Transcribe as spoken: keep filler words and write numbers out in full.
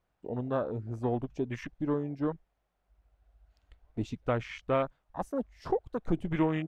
Onun da hızı oldukça düşük bir oyuncu. Beşiktaş'ta aslında çok da kötü bir oyuncu